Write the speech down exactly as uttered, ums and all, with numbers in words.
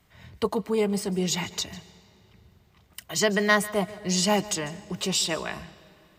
to kupujemy sobie rzeczy, żeby nas te rzeczy ucieszyły.